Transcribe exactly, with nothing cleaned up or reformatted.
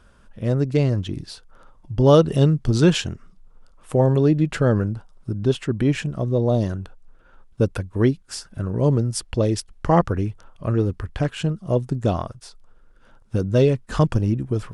and the Ganges. Blood and position formally determined the distribution of the land, that the Greeks and Romans placed property under the protection of the gods, that they accompanied with